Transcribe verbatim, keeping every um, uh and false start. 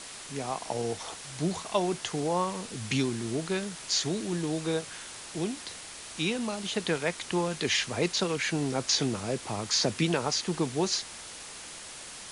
Ja, auch Buchautor, Biologe, Zoologe und ehemaliger Direktor des Schweizerischen Nationalparks. Sabine, hast du gewusst?